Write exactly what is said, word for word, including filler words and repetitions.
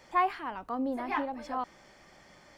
ใช่ค่ะแล้วก็มีหน้าที่รับผิดชอบ